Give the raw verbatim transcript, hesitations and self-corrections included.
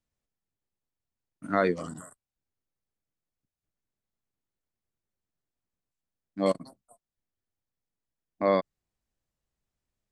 ايوه. اه. اه.